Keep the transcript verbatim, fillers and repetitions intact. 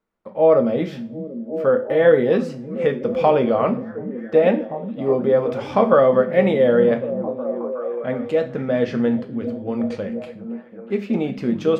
automate for areas, hit the polygon, then you will be able to hover over any area and get the measurement with one click. If you need to adjust